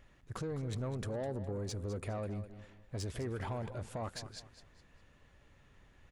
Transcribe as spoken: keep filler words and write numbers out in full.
The clearing was known to all the boys of the locality as a favorite haunt of foxes.